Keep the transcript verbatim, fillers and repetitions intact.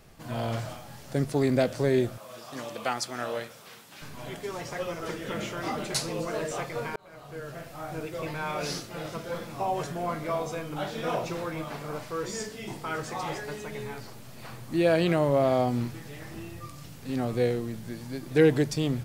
Uh, thankfully, in that play, you know, the bounce went our way. Do you feel like Sacramento put pressure, particularly in the second half after you know, they came out and the ball was more on y'all's end the majority of the first five or six minutes of that second half? Yeah, you know, um, you know, they they're a good team.